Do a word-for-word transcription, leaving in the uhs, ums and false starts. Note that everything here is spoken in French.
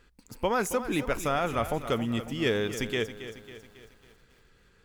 C'est pas mal ça pour les personnages, dans le fond, de Community. Euh, c'est que